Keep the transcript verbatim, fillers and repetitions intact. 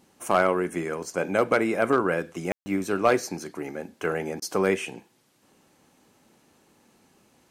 File reveals that nobody ever read the end-user license agreement during installation.